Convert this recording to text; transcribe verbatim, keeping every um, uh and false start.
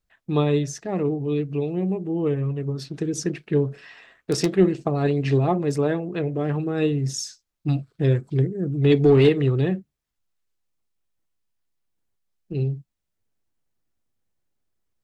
Mas, cara, o Leblon é uma boa, é um negócio interessante, porque eu, eu sempre ouvi falarem de lá, mas lá é um, é um bairro mais, hum, é, como é- meio boêmio, né? Hum,